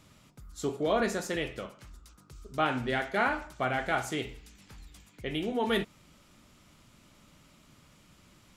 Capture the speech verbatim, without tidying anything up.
Sus jugadores hacen esto. Van de acá para acá, sí. En ningún momento